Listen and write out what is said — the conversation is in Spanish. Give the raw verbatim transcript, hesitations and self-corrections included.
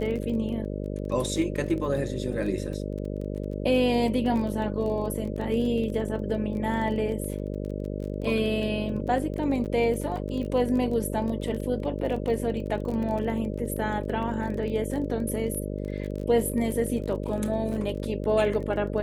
definida. ¿O sí? ¿Qué tipo de ejercicio realizas? Eh, digamos, hago sentadillas, abdominales, eh, básicamente eso. Y pues me gusta mucho el fútbol, pero pues ahorita como la gente está trabajando y eso, entonces pues necesito como un equipo o algo para poder